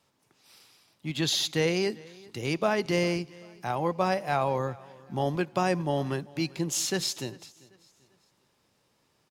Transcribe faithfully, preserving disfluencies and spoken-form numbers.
You just stay day by day, hour by hour, moment by moment. Be consistent.